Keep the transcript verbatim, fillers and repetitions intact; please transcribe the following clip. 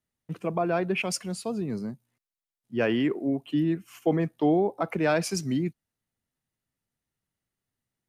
que trabalhar e deixar as crianças sozinhas, né? E aí o que fomentou a criar esses mitos.